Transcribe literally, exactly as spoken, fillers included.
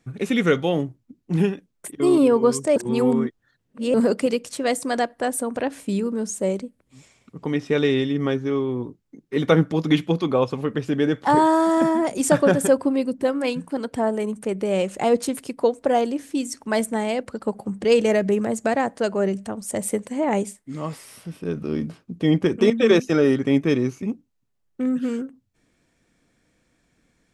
Esse livro é bom? Sim, eu Eu gostei. E um- fui. e eu eu queria que tivesse uma adaptação pra filme ou série. Eu comecei a ler ele, mas eu. Ele tava em português de Portugal, só fui perceber depois. Ah, isso aconteceu comigo também quando eu tava lendo em P D F. Aí eu tive que comprar ele físico, mas na época que eu comprei ele era bem mais barato. Agora ele tá uns sessenta reais. Nossa, você é doido. Tem, inte- tem Uhum, interesse em ler ele, tem interesse. uhum.